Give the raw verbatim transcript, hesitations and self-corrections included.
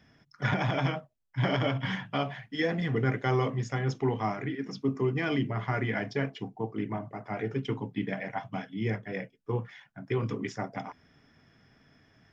Oh, iya nih benar kalau misalnya sepuluh hari itu sebetulnya lima hari aja cukup, lima empat hari itu cukup di daerah Bali ya kayak gitu. Nanti untuk wisata